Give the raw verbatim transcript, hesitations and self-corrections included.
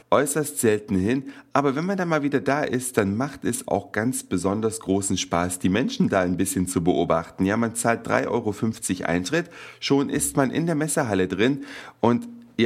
äußerst selten hin, aber wenn man dann mal wieder da ist, dann macht es auch ganz besonders großen Spaß, die Menschen da ein bisschen zu beobachten. Ja, man zahlt drei Euro fünfzig Eintritt, schon ist man in der Messehalle drin und